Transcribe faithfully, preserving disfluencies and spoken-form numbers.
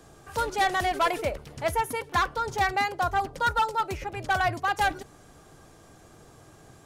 প্রাক্তন চেয়ারম্যানের বাড়িতে এসএসসির প্রাক্তন চেয়ারম্যান তথা উত্তরবঙ্গ বিশ্ববিদ্যালয়ের উপাচার্য